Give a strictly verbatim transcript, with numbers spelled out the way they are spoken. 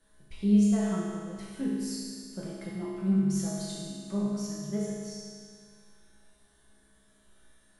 appeased their hunger with fruits, for they could not bring themselves to eat frogs and lizards.